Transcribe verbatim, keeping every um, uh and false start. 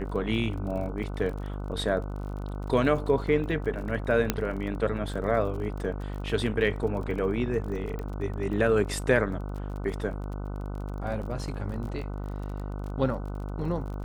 alcoholismo, ¿viste? O sea, conozco gente, pero no está dentro de mi entorno cerrado, ¿viste? Yo siempre es como que lo vi desde, desde el lado externo, ¿viste? A ver, básicamente, bueno, uno